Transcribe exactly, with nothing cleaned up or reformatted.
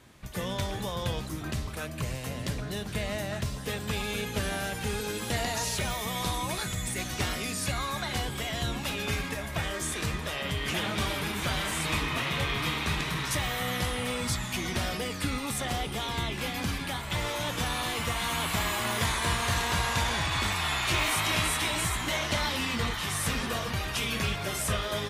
遠く駆け抜けてみたくて世界染めてみて Fascinate Come on Fascinate Change きらめく世界へ変えたいだからキスキスキス願いのキスを君とそう